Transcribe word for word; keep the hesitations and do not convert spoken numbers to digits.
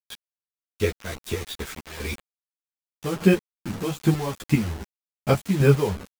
και κακές εφημερίδες. Τότε δώστε μου αυτήν, αυτήν εδώ,